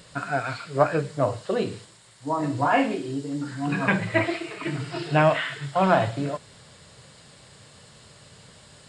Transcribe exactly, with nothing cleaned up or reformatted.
Uh, uh, no, three. One while we eat and one after. Now, all right. You